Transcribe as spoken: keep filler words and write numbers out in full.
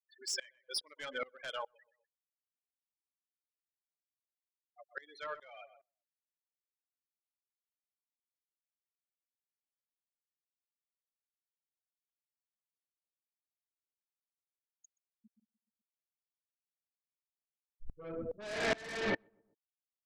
as we sing. This one will be on the overhead elbow. How great is our God. But